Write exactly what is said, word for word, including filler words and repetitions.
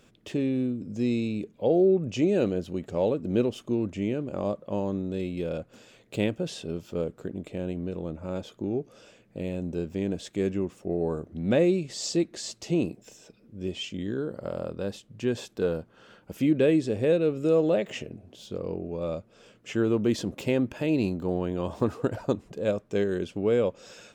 to the old gym, as we call it, the middle school gym out on the uh, campus of uh, Crittenden County Middle and High School. And the event is scheduled for May sixteenth this year. Uh, that's just uh, a few days ahead of the election. So uh, I'm sure there'll be some campaigning going on around out there as well.